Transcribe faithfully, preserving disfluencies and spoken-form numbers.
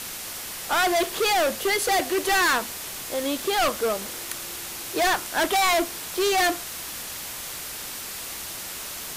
Oh, they killed. Trish said, good job. And he killed them. Yep, okay. See ya.